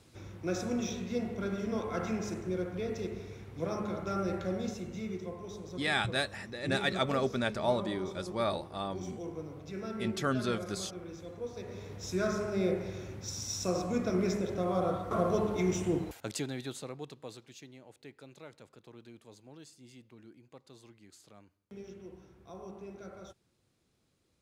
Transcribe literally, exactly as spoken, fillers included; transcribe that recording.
На сегодняшний день проведено одиннадцать мероприятий. Yeah, that, and I, I want to open that to all of you as well. Um, in terms of this, активно ведется работа по заключению оффтейк контрактов, которые дают возможность снизить долю импорта с других стран.